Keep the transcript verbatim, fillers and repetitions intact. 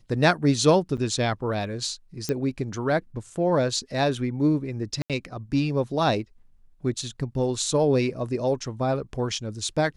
The net result of this apparatus is that we can direct before us as we move in the tank a beam of light, which is composed solely of the ultraviolet portion of the spectrum.